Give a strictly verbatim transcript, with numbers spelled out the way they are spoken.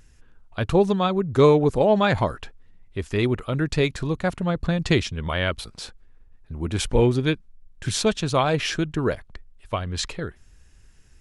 I told them I would go with all my heart if they would undertake to look after my plantation in my absence, and would dispose of it to such as I should direct if I miscarried.